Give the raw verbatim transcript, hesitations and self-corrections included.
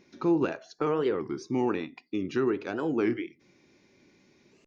collapsed earlier this morning in Zurich and Levy.